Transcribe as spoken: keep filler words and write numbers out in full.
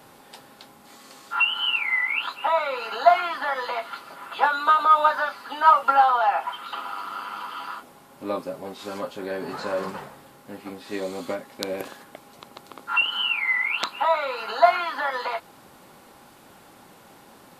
Hey, laser lips, your mama was a snowblower. I love that one so much I gave it its own. And if you can see on the back there. Hey, laser lips.